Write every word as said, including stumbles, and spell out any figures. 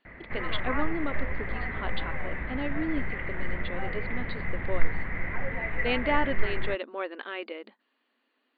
Finished, I rung them up with cookies and hot chocolate, and I really think the men enjoyed it as much as the boys. They undoubtedly enjoyed it more than I did.